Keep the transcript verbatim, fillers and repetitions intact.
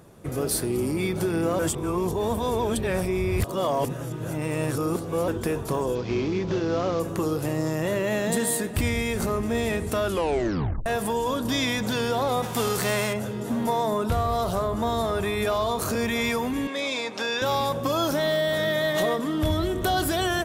بسيد अशनू नहीं ख्वाब गुर्बत तौहीद आप हैं, जिसकी हमें तलब है वो दीद आप हैं। मौला हमारी आखिरी उम्मीद आप हैं, हम मुंतज़िर